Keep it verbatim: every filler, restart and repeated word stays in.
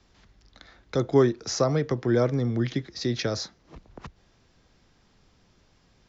какой самый популярный мультик сейчас